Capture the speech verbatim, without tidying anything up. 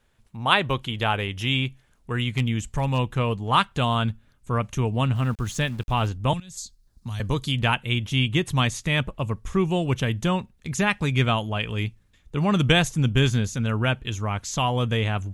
my bookie dot a g, where you can use promo code LOCKEDON for up to a one hundred percent deposit bonus. my bookie dot a g gets my stamp of approval, which I don't exactly give out lightly. They're one of the best in the business, and their rep is rock solid. They have